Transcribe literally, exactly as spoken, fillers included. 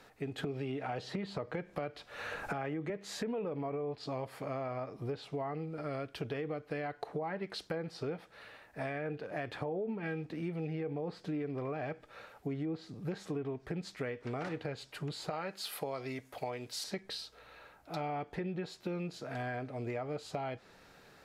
into the I C socket, but uh, you get similar models of uh, this one uh, today, but they are quite expensive. And at home, and even here mostly in the lab, we use this little pin straightener. It has two sides for the zero point six uh, pin distance, and on the other side